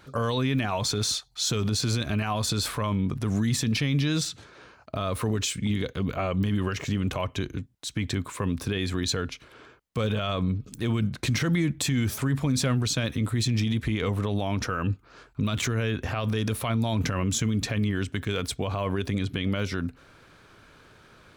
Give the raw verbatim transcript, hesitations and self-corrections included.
early analysis. So this is an analysis from the recent changes, uh, for which you uh, maybe Rich could even talk to speak to from today's research. But um, it would contribute to three point seven percent increase in G D P over the long term. I'm not sure how they define long term. I'm assuming ten years because that's how everything is being measured.